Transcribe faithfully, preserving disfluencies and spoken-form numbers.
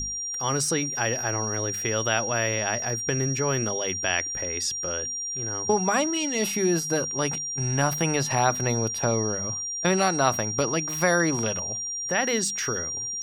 honestly, I, I don't really feel that way. I, I've been enjoying the laid-back pace, but, you know. Well, my main issue is that, like, nothing is happening with Toru. I mean, not nothing, but, like, very little. That is true.